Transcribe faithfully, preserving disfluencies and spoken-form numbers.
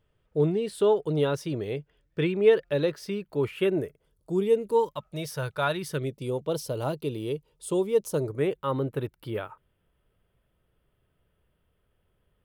उन्नीस सौ उन्यासी में, प्रीमियर अलेक्सी कोश्यिन ने कुरियन को अपनी सहकारी समितियों पर सलाह के लिए सोवियत संघ में आमंत्रित किया।